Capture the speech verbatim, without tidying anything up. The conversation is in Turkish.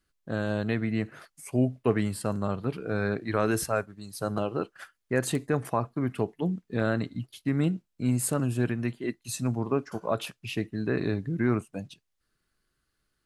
Ee, ne bileyim soğuk da bir insanlardır. Ee, irade sahibi bir insanlardır. Gerçekten farklı bir toplum. Yani iklimin insan üzerindeki etkisini burada çok açık bir şekilde e, görüyoruz bence.